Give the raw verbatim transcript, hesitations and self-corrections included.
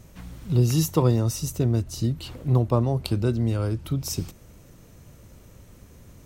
Les historiens systématiques n'ont pas manqué d'admirer toutes ces